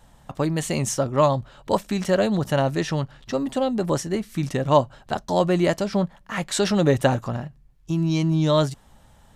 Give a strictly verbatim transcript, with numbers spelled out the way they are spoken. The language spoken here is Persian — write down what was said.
اپ‌هایی مثل اینستاگرام با فیلترهای متنوعشون، چون میتونن به واسطه فیلترها و قابلیتاشون عکساشون رو بهتر کنن. این یه نیاز